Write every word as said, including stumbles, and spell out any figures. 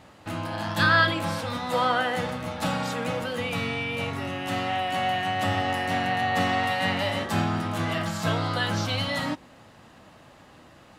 I need someone to believe in. There's so much in